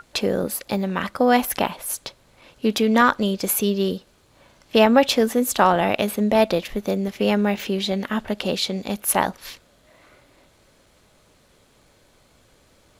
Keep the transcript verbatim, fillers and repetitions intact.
Tools in a macOS guest. You do not need a C D. VMware Tools installer is embedded within the VMware Fusion application itself.